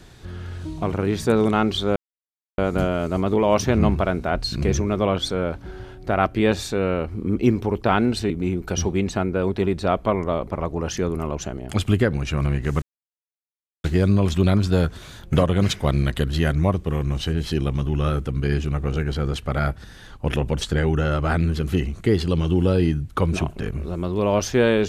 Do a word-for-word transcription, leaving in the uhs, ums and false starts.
El registre de donants de, de, de medul·la òssia no emparentats, que és una de les eh, teràpies eh, importants i, i que sovint s'han d'utilitzar per, per la curació d'una leucèmia. Expliquem-ho això una mica, perquè hi ha els donants d'òrgans quan aquests ja han mort, però no sé si la medul·la també és una cosa que s'ha d'esperar o te la pots treure abans, en fi, què és la medul·la i com s'obté? No, la medul·la òssia és